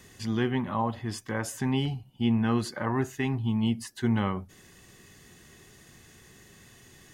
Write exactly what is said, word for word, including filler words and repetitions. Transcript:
He's living out his destiny. He knows everything he needs to know.